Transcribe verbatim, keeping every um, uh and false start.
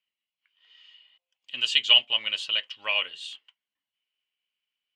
In this example, I'm going to select routers.